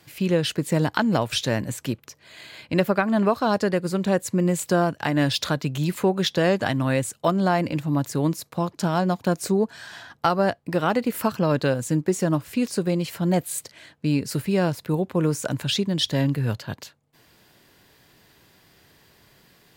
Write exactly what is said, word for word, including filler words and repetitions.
viele spezielle Anlaufstellen es gibt. In der vergangenen Woche hatte der Gesundheitsminister eine Strategie vorgestellt, ein neues Online-Informationsportal noch dazu. Aber gerade die Fachleute sind bisher noch viel zu wenig vernetzt, wie Sophia Spiropoulos an verschiedenen Stellen gehört hat.